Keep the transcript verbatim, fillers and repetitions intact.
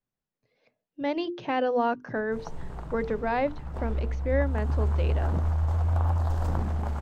Many catalog curves were derived from experimental data.